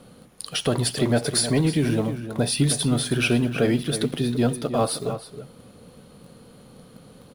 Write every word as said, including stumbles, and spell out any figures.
что они стремятся к смене режима, к насильственному свержению правительства президента Асада.